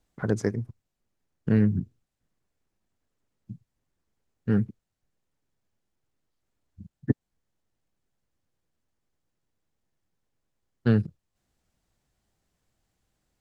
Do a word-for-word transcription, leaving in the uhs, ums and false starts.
حاجات زي دي. امم. امم. امم.